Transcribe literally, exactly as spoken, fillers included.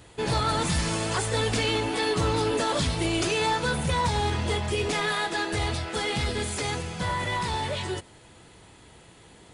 Hasta el fin del mundo te iré a buscar, de ti nada me puede separar.